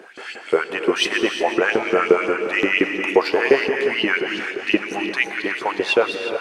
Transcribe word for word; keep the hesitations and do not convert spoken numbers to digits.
des dossiers, des problèmes, des projets, des nouveautés que les fournisseurs